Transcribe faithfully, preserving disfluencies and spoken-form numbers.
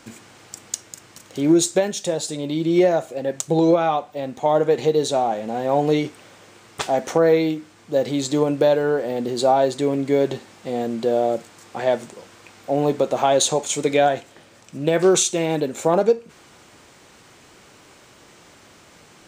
He was bench testing an E D F and it blew out and part of it hit his eye. And I only, I pray that he's doing better and his eye is doing good. And uh, I have only but the highest hopes for the guy. Never stand in front of it.